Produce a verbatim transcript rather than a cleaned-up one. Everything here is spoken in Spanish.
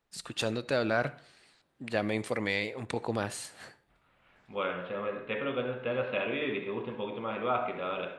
Escuchándote hablar, ya me informé un poco más. Bueno, che, te espero que te haya servido y que te guste un poquito más el básquet ahora.